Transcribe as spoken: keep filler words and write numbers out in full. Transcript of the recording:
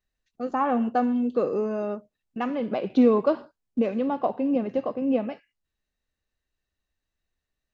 Nó dao động tầm cỡ năm đến bảy triệu cơ, nếu như mà có kinh nghiệm và chưa có kinh nghiệm ấy.